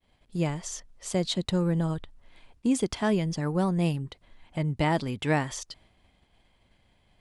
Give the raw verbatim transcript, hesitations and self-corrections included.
"Yes," said Chateau Renaud. "These Italians are well named, and badly dressed."